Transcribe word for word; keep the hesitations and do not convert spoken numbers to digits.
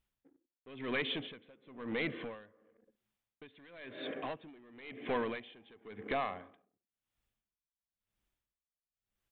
Those relationships, that's what we're made for. But it's to realize, ultimately, we're made for a relationship with God.